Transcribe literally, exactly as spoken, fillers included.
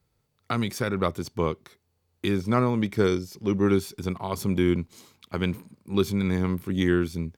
I'm excited about this book is not only because Lou Brutus is an awesome dude. I've been listening to him for years, and